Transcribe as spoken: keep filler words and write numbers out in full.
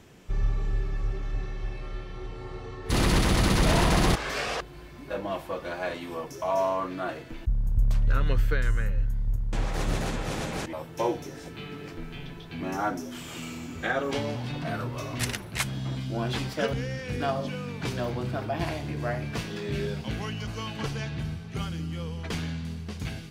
That motherfucker had you up all night. I'm a fair man. Focus. Man, I... Adderall? Adderall. Once you tell me no, you know what come behind it, right? Yeah.